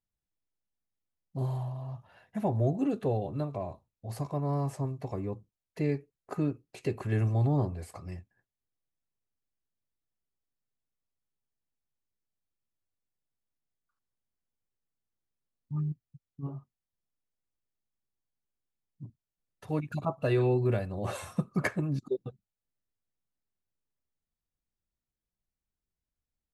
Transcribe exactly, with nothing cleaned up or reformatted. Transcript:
ああ、やっぱ潜ると、なんか、お魚さんとか寄ってく、来てくれるものなんですかね。うん。あ、通りかかったよぐらいの感じで。